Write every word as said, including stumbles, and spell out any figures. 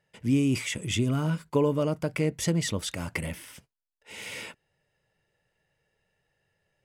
V jejich žilách kolovala také přemyslovská krev.